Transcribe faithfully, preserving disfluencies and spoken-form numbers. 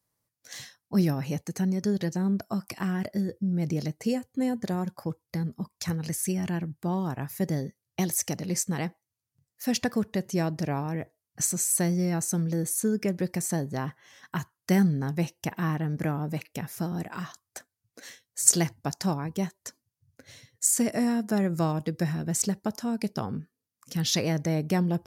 Och jag heter Tanja Dyredand och är i medialitet när jag drar korten och kanaliserar bara för dig, älskade lyssnare. Första kortet jag drar så säger jag som Lee Siegel brukar säga att denna vecka är en bra vecka för att släppa taget. Se över vad du behöver släppa taget om. Kanske är det gamla